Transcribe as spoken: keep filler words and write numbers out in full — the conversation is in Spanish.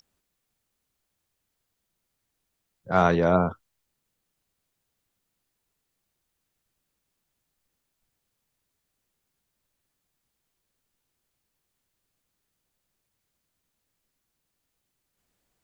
Ah, ya.